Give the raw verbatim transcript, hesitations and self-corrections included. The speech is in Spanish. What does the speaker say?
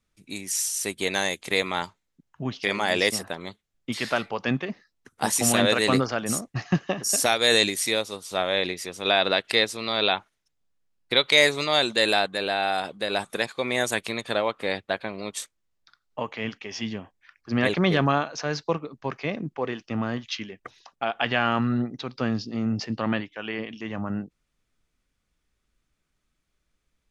y se llena de crema, Uy, qué crema de leche delicia. también. ¿Y qué tal, potente? ¿O Así cómo sabe, entra deli- cuando sale, no? sabe delicioso, sabe delicioso. La verdad que es uno de las, creo que es uno del- de, la, de la, de las tres comidas aquí en Nicaragua que destacan mucho. Ok, el quesillo. Pues mira El que me que, llama, ¿sabes por, por qué? Por el tema del chile. A- allá, mm, sobre todo en, en Centroamérica, le, le llaman